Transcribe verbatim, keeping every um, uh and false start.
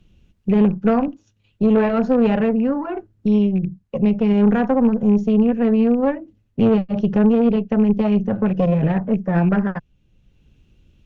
de los prompts y luego subí a Reviewer y me quedé un rato como en Senior Reviewer y de aquí cambié directamente a esta porque ya la estaban bajando